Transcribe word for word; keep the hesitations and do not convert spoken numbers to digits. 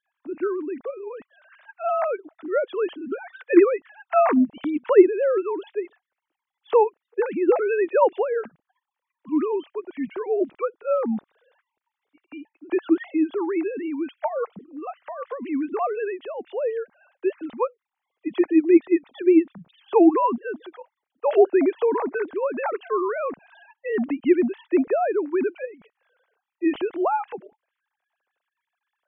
literally, by the way. Uh, congratulations, Max. Anyway, um, he played at Arizona State. So, yeah, he's not an N H L player. Who knows what the future holds, but, um, he, this was his arena, and he was far, not far from, he was not an N H L player. This is what, it just, it makes it, to me, it's so nonsensical. The whole thing is so nonsensical, and now to turn around and be giving the stink eye to Winnipeg is just laughable.